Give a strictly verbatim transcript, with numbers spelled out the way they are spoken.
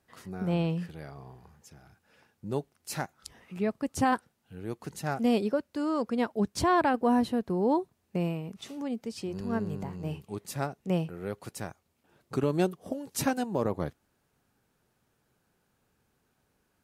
그렇구나. 네. 그래요. 자, 녹차. 료크차. 료크차. 네, 이것도 그냥 오차라고 하셔도 네, 충분히 뜻이 음, 통합니다. 네. 오차. 네. 료크차. 그러면 홍차는 뭐라고 할까요?